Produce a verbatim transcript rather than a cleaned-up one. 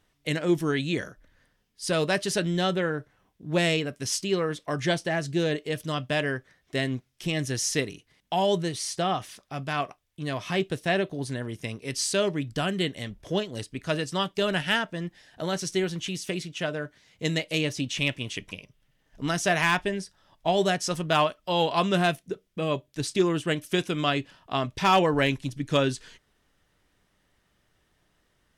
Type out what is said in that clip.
in over a year. So that's just another way that the Steelers are just as good, if not better, than Kansas City. All this stuff about, you know, hypotheticals and everything, it's so redundant and pointless because it's not going to happen unless the Steelers and Chiefs face each other in the A F C Championship game. Unless that happens, all that stuff about, oh, I'm going to have the, uh, the Steelers ranked fifth in my um, power rankings because